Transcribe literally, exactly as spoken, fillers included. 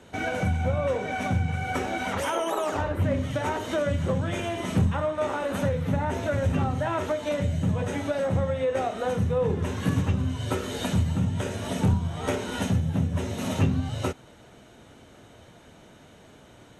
Let's go. I don't know how to say faster in Korean. I don't know how to say faster in South African, but you better hurry it up. Let's go.